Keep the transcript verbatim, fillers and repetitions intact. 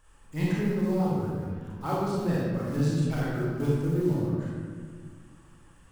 Entering the laundry, I was met by Missus Packard with the remark,